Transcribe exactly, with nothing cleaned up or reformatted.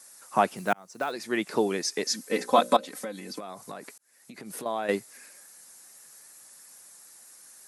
hiking down. So that looks really cool. It's it's it's quite budget friendly as well. Like you can fly